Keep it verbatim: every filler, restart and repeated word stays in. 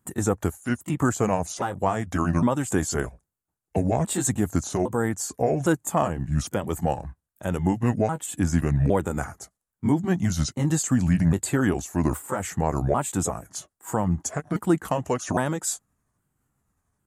is up to fifty percent off site-wide during our Mother's Day sale. A watch is a gift that celebrates all the time you spent with Mom, and a Movement watch is even more than that. Movement uses industry-leading materials for their fresh modern watch designs, from technically complex ceramics